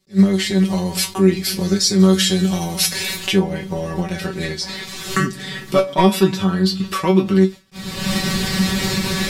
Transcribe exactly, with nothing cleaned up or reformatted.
Emotion of grief, or this emotion of joy, or whatever it is. But oftentimes, probably